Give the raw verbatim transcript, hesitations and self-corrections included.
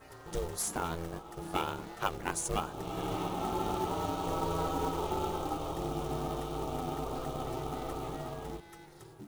دوستان و همرسمان،